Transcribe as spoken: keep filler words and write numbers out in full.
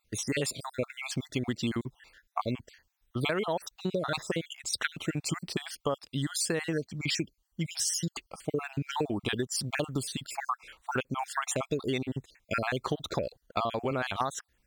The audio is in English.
yes, I have a news meeting with you. Um, very often, I think it's counterintuitive, but you say that we should even seek for a no, that it's better to seek for, for that no, for example, in uh, a cold call. Uh, when I ask